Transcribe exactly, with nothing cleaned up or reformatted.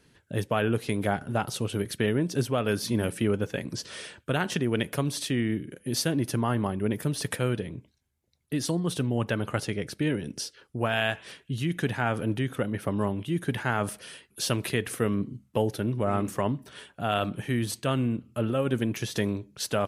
is by looking at that sort of experience, as well as, you know, a few other things. But actually, when it comes to, certainly to my mind, when it comes to coding, it's almost a more democratic experience where you could have, and do correct me if I'm wrong, you could have some kid from Bolton, where mm. I'm from, um, who's done a load of interesting stuff,